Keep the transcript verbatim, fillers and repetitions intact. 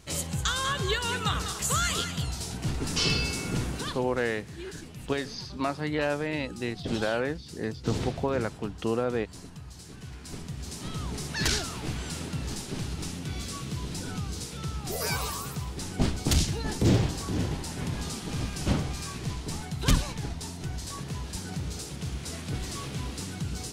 On your marks. Sobre, pues, más allá de, de ciudades, este, un poco de la cultura de...